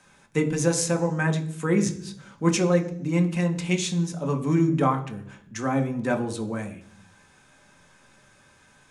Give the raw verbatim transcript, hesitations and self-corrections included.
They possess several magic phrases, which are like the incantations of a voodoo doctor driving devils away.